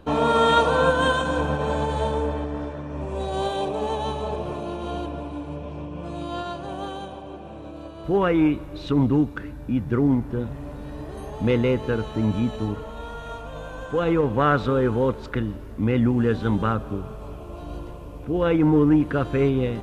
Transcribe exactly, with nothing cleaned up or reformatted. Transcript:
Poi sunduk i drunta me letër të ngjitur, po ajo vazo e vockël me lule zëmbaku, po ai mulli kafeje